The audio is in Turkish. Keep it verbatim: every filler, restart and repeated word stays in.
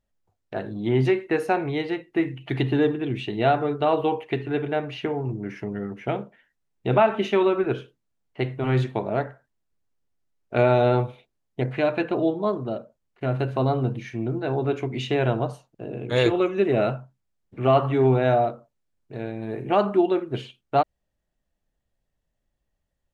Yani yiyecek desem yiyecek de tüketilebilir bir şey. Ya böyle daha zor tüketilebilen bir şey olduğunu düşünüyorum şu an. Ya belki şey olabilir. Teknolojik olarak. Ee, ya kıyafete olmaz da kıyafet falan da düşündüm de o da çok işe yaramaz. Ee, şey Evet. olabilir ya. Radyo veya e, radyo olabilir.